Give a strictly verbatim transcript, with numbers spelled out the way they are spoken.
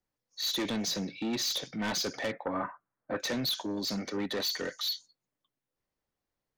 Students in East Massapequa attend schools in three districts.